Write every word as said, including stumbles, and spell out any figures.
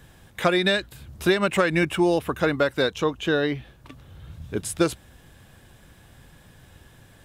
cutting it. Today I'm going to try a new tool for cutting back that choke cherry. It's this